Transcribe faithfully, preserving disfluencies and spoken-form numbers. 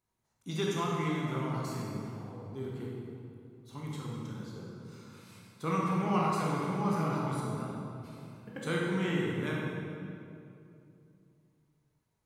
이제 중학교 이 학년 들어간 학생입니다. 근데 이렇게 성인처럼 운전했어요. 저는 평범한 학생으로 평범한 생활을 하고 있습니다. 저의 꿈이 랩